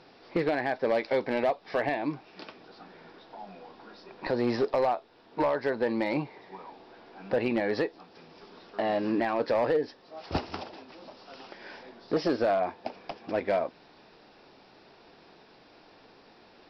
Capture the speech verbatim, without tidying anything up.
he's going to have to like open it up for him because he's a lot larger than me, but he knows it, and now it's all his. This is a like a